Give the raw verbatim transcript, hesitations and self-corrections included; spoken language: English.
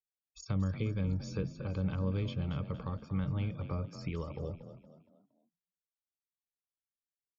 Summer Haven sits at an elevation of approximately above sea level.